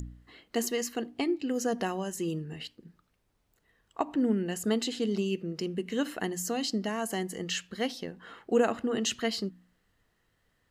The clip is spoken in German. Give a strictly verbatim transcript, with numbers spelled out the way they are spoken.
dass wir es von endloser Dauer sehen möchten. Ob nun das menschliche Leben dem Begriff eines solchen Daseins entspreche oder auch nur entsprechen,